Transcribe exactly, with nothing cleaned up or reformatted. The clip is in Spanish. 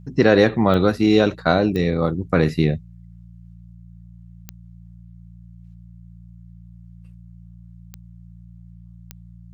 Tiraría como algo así de alcalde o algo parecido.